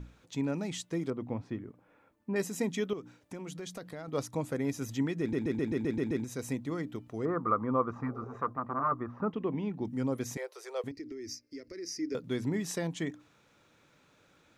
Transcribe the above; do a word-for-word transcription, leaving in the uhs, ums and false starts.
na esteira do Concílio. Nesse sentido, temos destacado as conferências de Medellín, sessenta e oito, Puebla, mil novecentos e setenta e nove, Santo Domingo, mil novecentos e noventa e dois e Aparecida, dois mil e sete,